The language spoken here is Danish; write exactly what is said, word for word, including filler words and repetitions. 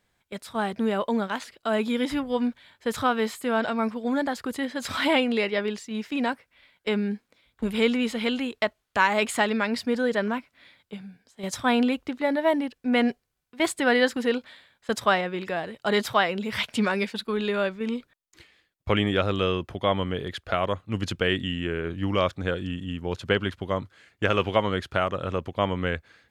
Jeg tror, at nu er jeg jo ung og rask, og ikke i risikogruppen, så jeg tror, hvis det var en omgang corona, der skulle til, så tror jeg egentlig, at jeg ville sige, fint nok. Øhm, nu er vi heldigvis så heldige, at der er ikke særlig mange smittede i Danmark, øhm, så jeg tror egentlig ikke, det bliver nødvendigt. Men hvis det var det, der skulle til, så tror jeg, jeg ville gøre det. Og det tror jeg egentlig rigtig mange efterskoleelever ville. Pauline, jeg havde lavet programmer med eksperter. Nu er vi tilbage i øh, juleaften her i, i vores tilbageblikksprogram. Jeg har lavet programmer med eksperter, jeg har lavet programmer med